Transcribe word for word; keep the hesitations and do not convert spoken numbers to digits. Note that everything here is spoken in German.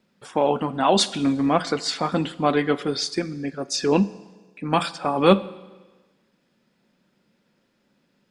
Davor auch noch eine Ausbildung gemacht als Fachinformatiker für Systemintegration gemacht habe.